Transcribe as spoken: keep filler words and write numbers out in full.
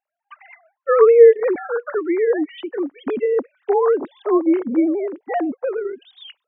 Earlier in her career, she competed for the Soviet Union and Belarus.